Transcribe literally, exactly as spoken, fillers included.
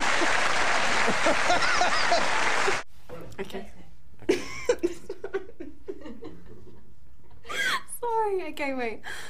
Okay. Okay. Sorry, okay, wait.